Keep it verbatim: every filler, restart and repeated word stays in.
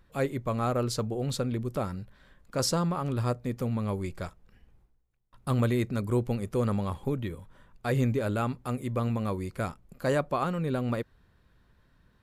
ay ipangaral sa buong sanlibutan kasama ang lahat nitong mga wika. Ang maliit na grupong ito ng mga Hudyo ay hindi alam ang ibang mga wika, kaya paano nilang maip